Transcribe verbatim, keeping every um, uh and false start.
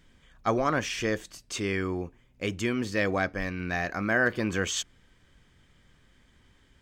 I want to shift to a doomsday weapon that Americans are